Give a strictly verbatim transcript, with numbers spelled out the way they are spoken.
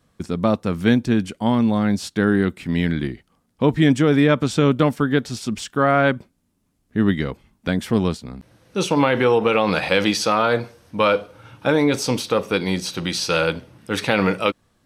It's about the vintage online stereo community. Hope you enjoy the episode. Don't forget to subscribe. Here we go. Thanks for listening. This one might be a little bit on the heavy side, but I think it's some stuff that needs to be said. There's kind of an ugly